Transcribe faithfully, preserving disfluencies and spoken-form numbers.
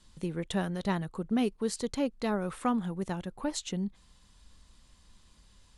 The return that Anna could make was to take Darrow from her without a question,